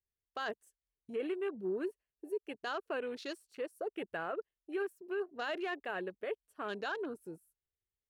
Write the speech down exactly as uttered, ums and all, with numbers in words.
پژھ ییٚلہ مےٚ بوٗز ز کتاب فروشس چھےٚ سۄ کتاب یۄس بہٕ واریاہ کالہٕ پیٹھٕ ژھانٛڈان اوسُس۔